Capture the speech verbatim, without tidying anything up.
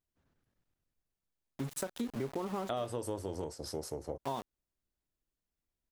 行き先旅行の話。ああ、そうそうそうそうそうそうそう。あ